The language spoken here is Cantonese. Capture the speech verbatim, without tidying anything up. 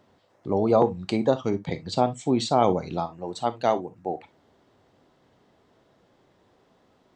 老友唔記得去屏山灰沙圍南路參加緩步跑